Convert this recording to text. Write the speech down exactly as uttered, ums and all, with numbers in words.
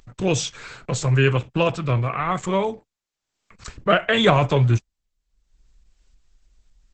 T O S was dan weer wat platter dan de AVRO. Maar, en je had dan dus